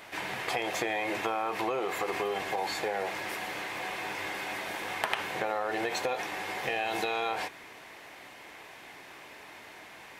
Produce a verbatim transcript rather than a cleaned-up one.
painting the blue for the blue impulse here. Got it already mixed up, and uh,